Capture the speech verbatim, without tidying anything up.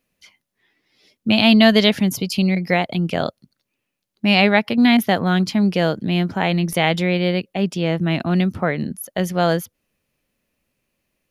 May I know the difference between regret and guilt. May I recognize that long-term guilt may imply an exaggerated idea of my own importance, as well as